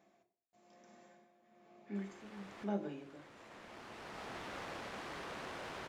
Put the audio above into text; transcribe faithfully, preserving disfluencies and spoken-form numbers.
мультфильм баба яга.